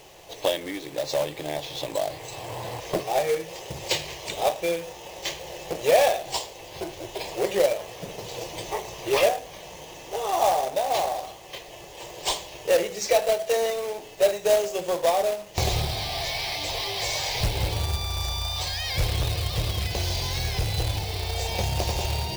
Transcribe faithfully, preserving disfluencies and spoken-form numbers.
It's playing music. That's all you can ask for somebody. I hear you. I feel you. Yeah. Woodrow. Yeah? No, no. Yeah, he just got that thing that he does, the vibrato.